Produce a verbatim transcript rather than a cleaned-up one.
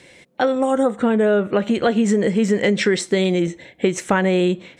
a lot of kind of like he like he's an he's an interesting, he's he's funny,